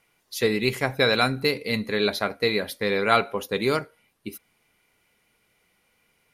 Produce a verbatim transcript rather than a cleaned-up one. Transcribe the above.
Se dirige hacia adelante entre las arterias cerebral posterior y